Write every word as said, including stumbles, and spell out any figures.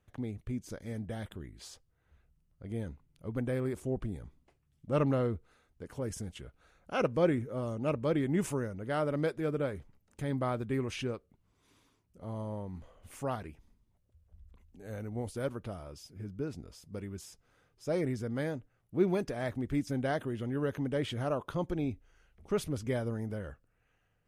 Acme Pizza and Daiquiris. Again, open daily at four p.m. Let them know that Clay sent you. I had a buddy, uh, not a buddy, a new friend, a guy that I met the other day, came by the dealership um, Friday, and he wants to advertise his business. But he was saying, he said, man, we went to Acme Pizza and Daiquiris on your recommendation, had our company Christmas gathering there.